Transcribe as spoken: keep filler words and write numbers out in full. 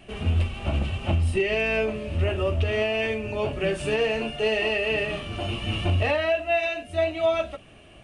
siempre lo tengo presente. Él me enseñó a